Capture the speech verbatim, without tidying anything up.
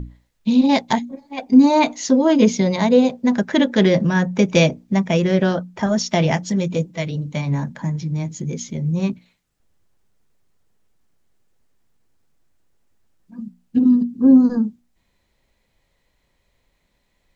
えー、あれね、すごいですよね。あれ、なんかくるくる回ってて、なんかいろいろ倒したり集めてったりみたいな感じのやつですよね。うん、うん、